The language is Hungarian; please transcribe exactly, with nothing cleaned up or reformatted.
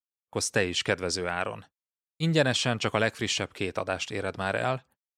Te is kedvező áron. Ingyenesen csak a legfrissebb két adást éred már el,